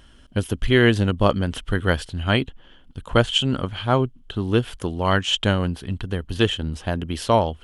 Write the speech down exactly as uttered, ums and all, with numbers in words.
As the piers and abutments progressed in height, the question of how to lift the large stones into their positions had to be solved.